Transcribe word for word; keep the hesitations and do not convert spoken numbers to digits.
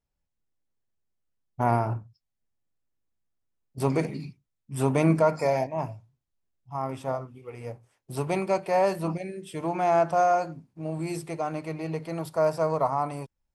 हाँ। जुबिन जुबिन का क्या है ना। हाँ, विशाल भी बढ़िया है। जुबिन का क्या है, जुबिन शुरू में आया था मूवीज के गाने के लिए, लेकिन उसका ऐसा वो रहा नहीं।